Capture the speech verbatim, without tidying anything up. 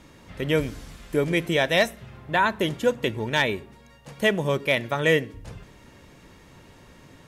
Thế nhưng tướng Mithidates đã tính trước tình huống này. Thêm một hồi kèn vang lên.